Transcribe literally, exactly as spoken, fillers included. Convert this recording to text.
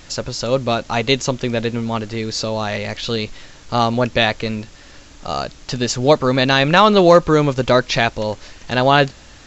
this episode, but I did something that I didn't want to do, so I actually um, went back and uh, to this warp room, and I am now in the warp room of the Dark Chapel, and I wanted